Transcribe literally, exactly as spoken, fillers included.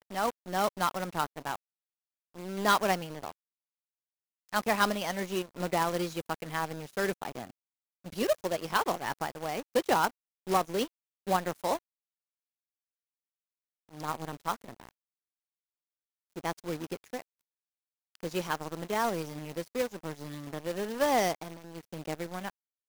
Nope, nope, not what I'm talking about. Not what I mean at all. I don't care how many energy modalities you fucking have and you're certified in. Beautiful that you have all that, by the way. Good job. Lovely. Wonderful. Not what I'm talking about. See, that's where you get tricked. Because you have all the modalities and you're the spiritual person and da da da da da, and then you think everyone else.